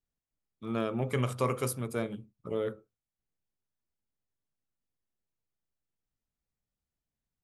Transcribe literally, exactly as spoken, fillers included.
ن- ممكن نختار قسم تاني، إيه رأيك؟